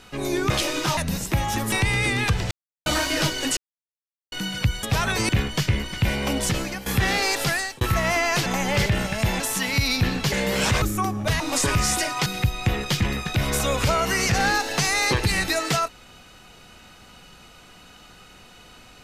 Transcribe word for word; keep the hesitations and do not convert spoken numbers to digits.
You can let this bitch in. Gotta eat into your favorite fantasy. I'm so bad, must be still. So hurry up and give your love.